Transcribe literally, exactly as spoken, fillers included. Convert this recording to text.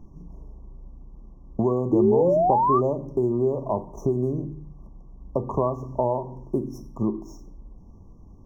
were the most popular area of training across all age groups.